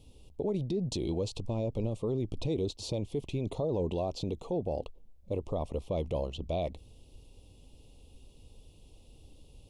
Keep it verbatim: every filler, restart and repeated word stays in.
But what he did do was to buy up enough early potatoes to send fifteen carload lots into Cobalt at a profit of five dollars a bag.